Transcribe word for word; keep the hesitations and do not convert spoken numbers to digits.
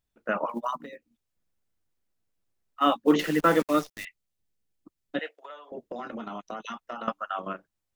पता है, और वहाँ पे हाँ, बुर्ज खलीफा के पास में, अरे पूरा वो पॉन्ड बना हुआ, तालाब तालाब बना हुआ है।